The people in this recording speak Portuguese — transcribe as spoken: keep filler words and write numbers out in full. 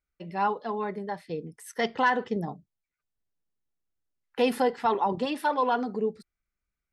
Legal é a Ordem da Fênix. É claro que não. Quem foi que falou? Alguém falou lá no grupo